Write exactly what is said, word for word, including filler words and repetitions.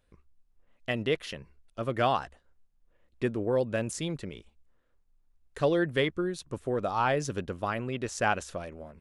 and diction of a god did the world then seem to me, colored vapors before the eyes of a divinely dissatisfied one.